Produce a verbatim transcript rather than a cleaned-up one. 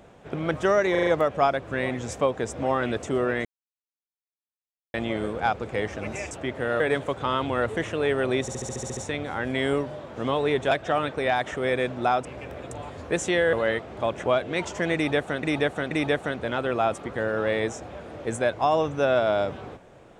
The majority of our product range is focused more on the touring menu applications. Speaker at InfoComm, we're officially releasing our new remotely electronically actuated loud. This year, what makes Trinity different, different, different than other loudspeaker arrays is that all of the